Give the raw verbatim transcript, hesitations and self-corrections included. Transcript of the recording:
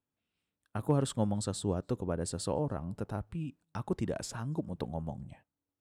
Aku harus ngomong sesuatu kepada seseorang, tetapi aku tidak sanggup untuk ngomongnya.